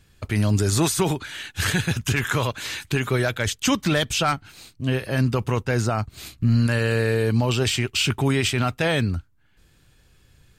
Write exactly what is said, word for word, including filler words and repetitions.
pieniądze zusu, tylko, tylko jakaś ciut lepsza endoproteza może się, szykuje się na ten